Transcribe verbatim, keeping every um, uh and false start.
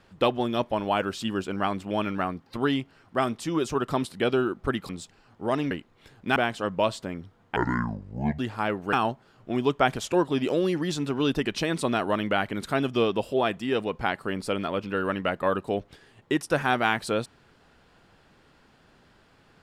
doubling up on wide receivers in rounds one and round three. Round two, it sort of comes together pretty close. Running rate. Now backs are busting at a really high rate. Now, when we look back historically, the only reason to really take a chance on that running back, and it's kind of the, the whole idea of what Pat Crane said in that legendary running back article, it's to have access